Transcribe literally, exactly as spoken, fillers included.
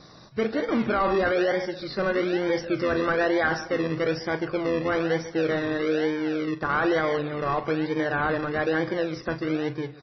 Perché non provi a vedere se ci sono degli investitori magari esteri interessati comunque a investire in Italia o in Europa in generale, magari anche negli Stati Uniti?